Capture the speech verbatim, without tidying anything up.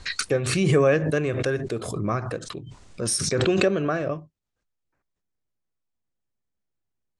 كان في هوايات تانية ابتدت تدخل مع الكرتون، بس الكرتون كمل معايا اه.